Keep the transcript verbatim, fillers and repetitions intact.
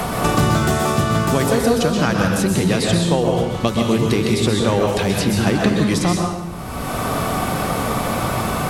維州州長艾倫星期日宣布，墨爾本地鐵隧道提前喺今個月三